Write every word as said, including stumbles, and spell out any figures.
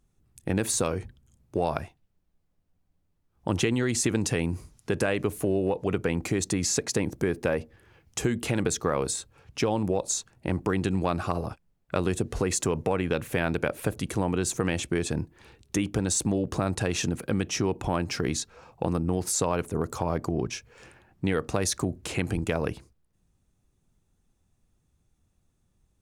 And if so, why? On January seventeenth, the day before what would have been Kirsty's sixteenth birthday, two cannabis growers, John Watts and Brendan Wanhala, alerted police to a body they'd found about fifty kilometres from Ashburton, deep in a small plantation of immature pine trees on the north side of the Rakaia Gorge, near a place called Camping Gully.